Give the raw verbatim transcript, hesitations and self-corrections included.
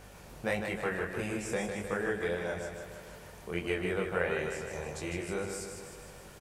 Thank you for your peace. Thank you for your goodness. We give you the praise in Jesus'